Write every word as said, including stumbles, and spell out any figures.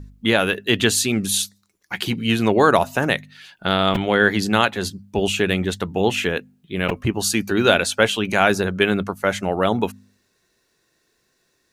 yeah, it just seems, I keep using the word authentic, um, where he's not just bullshitting just to bullshit. You know, people see through that, especially guys that have been in the professional realm before.